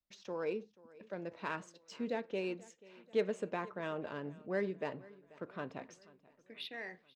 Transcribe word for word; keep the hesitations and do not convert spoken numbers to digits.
story from the past two decades. Give us a background on where you've been for context. For sure.